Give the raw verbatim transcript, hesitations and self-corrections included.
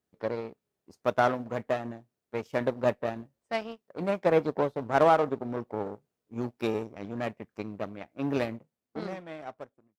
करे अस्पतालूं बि घटि आहिनि, पेशेंट बि घटि आहिनि। सही। इन करे जेको सो भर वारो जेको मुल्क हो यूके या यूनाइटेड किंगडम या इंग्लैंड, उन में अपॉर्चुनिटी